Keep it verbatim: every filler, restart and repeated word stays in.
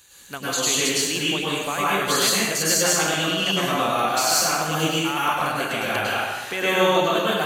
ng Australia three point five percent kasi nasabi ng pinakamababa sa mahigit apat na dekada. Pero bagaman